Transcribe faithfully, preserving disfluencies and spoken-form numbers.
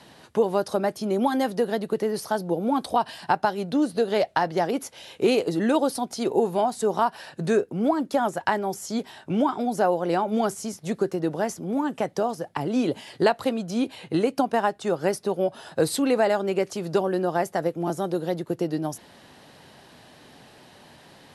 pour votre matinée. Moins neuf degrés du côté de Strasbourg, moins trois à Paris, douze degrés à Biarritz. Et le ressenti au vent sera de moins quinze à Nancy, moins onze à Orléans, moins six du côté de Brest, moins quatorze à Lille. L'après-midi, les températures resteront sous les valeurs négatives dans le nord-est avec moins un degré du côté de Nancy.